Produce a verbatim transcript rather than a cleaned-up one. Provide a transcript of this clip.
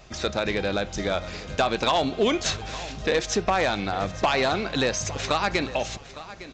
Verteidiger der Leipziger David Raum und der F C Bayern. Bayern lässt Fragen offen.